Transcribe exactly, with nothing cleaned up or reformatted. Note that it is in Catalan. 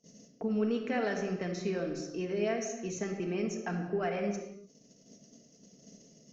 Comunica les intencions, idees i sentiments amb coherència.